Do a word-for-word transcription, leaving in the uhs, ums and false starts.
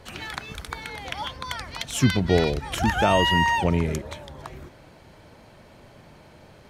Super Bowl two thousand twenty-eight.